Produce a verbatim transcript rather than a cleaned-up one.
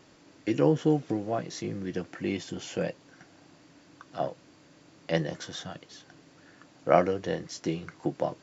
IT also provides him with A place to sweat out and exercise rather than staying cooped up